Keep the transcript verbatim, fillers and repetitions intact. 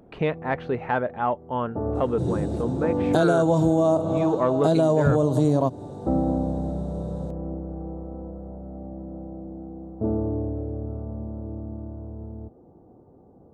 can't actually have it out on public land. So make sure you are looking there.